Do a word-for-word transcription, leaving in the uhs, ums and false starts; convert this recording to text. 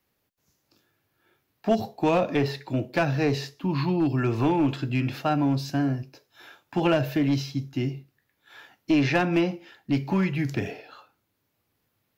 Pourquoi est-ce qu'on caresse toujours le ventre d'une femme enceinte pour la féliciter et jamais les couilles du père?